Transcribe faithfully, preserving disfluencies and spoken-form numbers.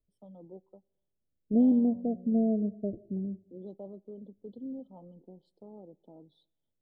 Só na boca. Não, não faço mal, não faço mal. Eu já estava pronta para dormir, realmente é esta hora, tarde.